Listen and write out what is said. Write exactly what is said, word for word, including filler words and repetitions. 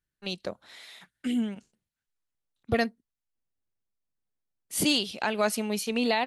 bonito. Pero sí, algo así muy similar.